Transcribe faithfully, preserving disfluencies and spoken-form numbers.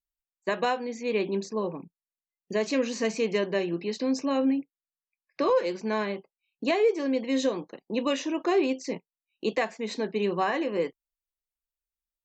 Забавный зверь, одним словом. Зачем же соседи отдают, если он славный? Кто их знает? Я видел медвежонка, не больше рукавицы, и так смешно переваливает.